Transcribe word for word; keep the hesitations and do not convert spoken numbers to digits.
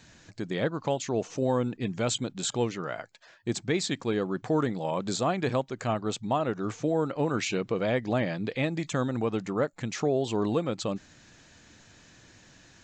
The Agricultural Foreign Investment Disclosure Act. It's basically a reporting law designed to help the Congress monitor foreign ownership of ag land and determine whether direct controls or limits on